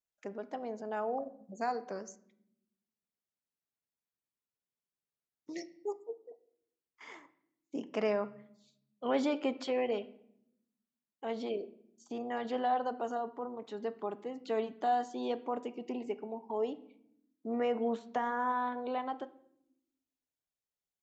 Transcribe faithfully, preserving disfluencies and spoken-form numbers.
Básquetbol también son aún más altos. Sí, creo. Oye, qué chévere. Oye, sí, no, yo la verdad he pasado por muchos deportes. Yo ahorita sí deporte que utilicé como hobby. Me gusta la natación.